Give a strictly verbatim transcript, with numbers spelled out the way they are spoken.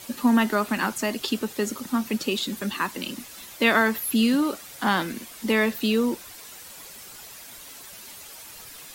to pull my girlfriend outside to keep a physical confrontation from happening. There are a few, um, there are a few